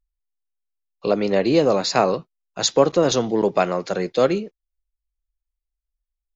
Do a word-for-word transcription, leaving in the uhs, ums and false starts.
La mineria de la sal es porta desenvolupant al territori.